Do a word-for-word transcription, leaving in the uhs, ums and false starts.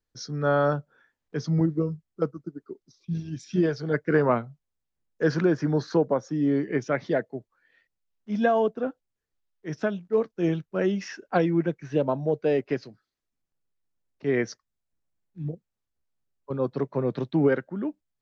Es una, es un muy buen plato típico. Sí, sí, es una crema. Eso le decimos sopa, sí, es ajiaco. Y la otra es al norte del país, hay una que se llama mote de queso, que es mo- con otro, con otro tubérculo.